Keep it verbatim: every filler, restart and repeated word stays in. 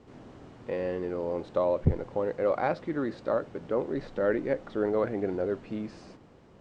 and it'll install up here in the corner. It'll ask you to restart, but don't restart it yet, because we're going to go ahead and get another piece